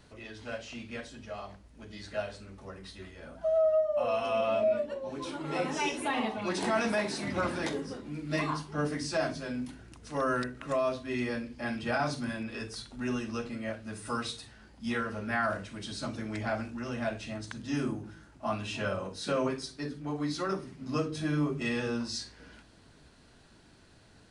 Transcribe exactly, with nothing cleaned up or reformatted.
is that she gets a job with these guys in the recording studio, um, which makes, which kind of makes perfect makes perfect sense. And for Crosby and, and Jasmine, it's really looking at the first year of a marriage, which is something we haven't really had a chance to do on the show. So it's it's what we sort of look to is